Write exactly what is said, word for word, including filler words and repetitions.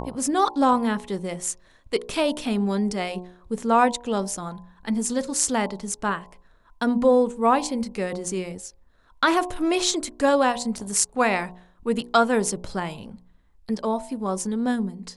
It was not long after this that Kay came one day with large gloves on and his little sled at his back, and bawled right into Gerda's ears, "I have permission to go out into the square where the others are playing," and off he was in a moment.